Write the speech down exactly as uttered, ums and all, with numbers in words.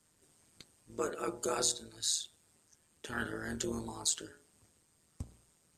But Augustinus turned her into a monster.